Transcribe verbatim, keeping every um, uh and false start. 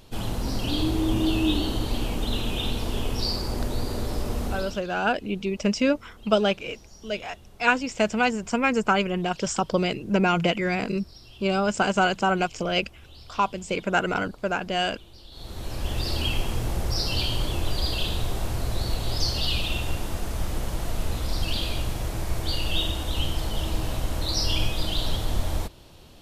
I will say that you do tend to, but like it, like as you said, sometimes it's, sometimes it's not even enough to supplement the amount of debt you're in. You know, it's not it's not it's not enough to like compensate for that amount of for that debt.